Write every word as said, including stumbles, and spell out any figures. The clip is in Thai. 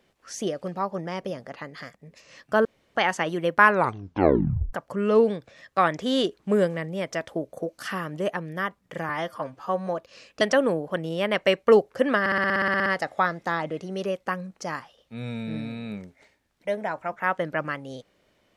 เสียคุณพ่อคุณแม่ไปอย่างกระทันหันก็ไปอาศัยอยู่ในบ้านหลังกับคุณลุงก่อนที่เมืองนั้นเนี่ยจะถูกคุกคามด้วยอำนาจร้ายของพ่อมดจนเจ้าหนูคนนี้เนี่ยไปปลุกขึ้นมาจากความตายโดยที่ไม่ได้ตั้งใจเรื่องราวคร่าวๆเป็นประมาณนี้